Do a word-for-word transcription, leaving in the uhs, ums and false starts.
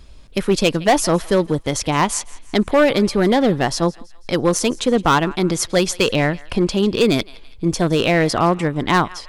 If we take a vessel filled with this gas and pour it into another vessel, it will sink to the bottom and displace the air contained in it until the air is all driven out.